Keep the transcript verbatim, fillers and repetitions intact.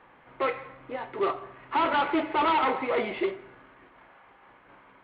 طيب يا ترى هذا في الصلاة أو في أي شيء؟